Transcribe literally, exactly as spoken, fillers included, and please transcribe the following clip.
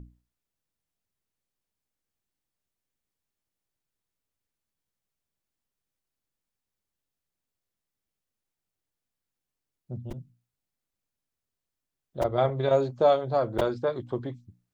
Hı hı. Ya ben birazcık daha Ümit abi birazcık daha ütopik